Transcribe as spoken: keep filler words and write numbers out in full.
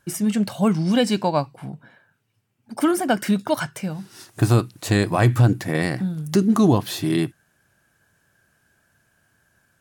있으면 좀 덜 우울해질 것 같고 뭐 그런 생각 들 것 같아요. 그래서 제 와이프한테 음. 뜬금없이